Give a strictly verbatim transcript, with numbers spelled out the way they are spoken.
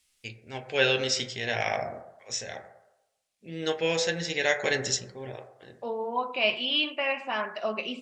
Y no puedo ni siquiera, o sea, no puedo hacer ni siquiera cuarenta y cinco grados. Ok, interesante. Ok, y